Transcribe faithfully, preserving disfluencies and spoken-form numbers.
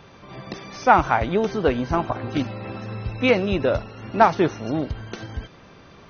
上海优质的营商环境、便利的纳税服务、